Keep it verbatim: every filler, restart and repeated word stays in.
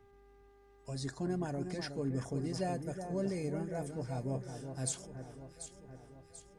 بازیکن مراکش گل به خودی زد و کل ایران رفت رو هوا از خوشحالی.